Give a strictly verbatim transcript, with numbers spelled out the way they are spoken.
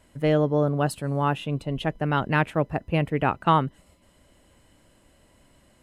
available in Western Washington. Check them out, natural pet pantry dot com.